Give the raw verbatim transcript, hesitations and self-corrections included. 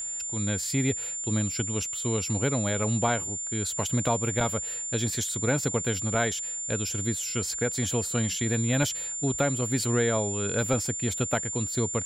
na Síria. Pelo menos duas pessoas morreram. Era um bairro que supostamente albergava agências de segurança, quartéis-generais dos serviços secretos e instalações iranianas. O Times of Israel avança que este ataque aconteceu a partir